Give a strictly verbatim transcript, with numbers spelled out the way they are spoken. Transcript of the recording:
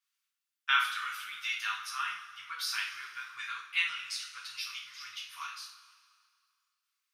After a three-day downtime, the website reopened without any links to potentially infringing files.